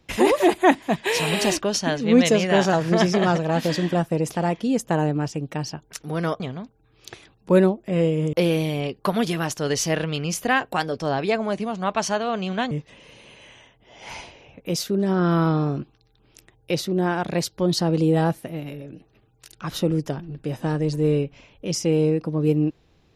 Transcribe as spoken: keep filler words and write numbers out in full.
Son muchas cosas, bienvenida. Muchas cosas, muchísimas gracias, un placer estar aquí y estar además en casa. Bueno, ¿no? Bueno, eh... Eh, ¿cómo llevas esto de ser ministra cuando todavía, como decimos, no ha pasado ni un año? Es una, es una responsabilidad eh, absoluta. Empieza desde ese, como bien